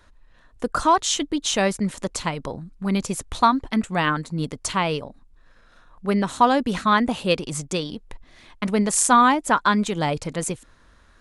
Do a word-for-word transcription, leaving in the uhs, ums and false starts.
The cod should be chosen for the table when it is plump and round near the tail, when the hollow behind the head is deep, and when the sides are undulated as if